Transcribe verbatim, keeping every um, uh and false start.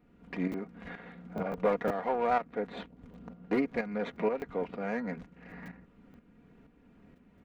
to you. Uh, but our whole outfit's deep in this political thing, and